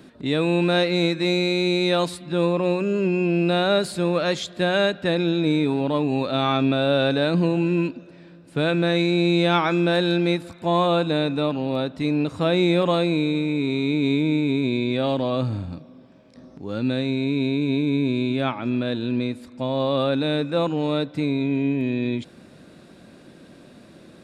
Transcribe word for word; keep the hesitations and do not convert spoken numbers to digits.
يومئذ يصدر الناس أشتاتا ليروا أعمالهم فمن يعمل مثقال ذرة خيرا يره ومن يعمل مثقال ذرة